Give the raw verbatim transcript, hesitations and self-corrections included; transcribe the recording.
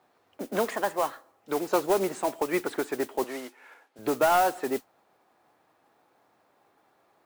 Donc ça va se voir. Donc ça se voit mille cent produits parce que c'est des produits de base, c'est des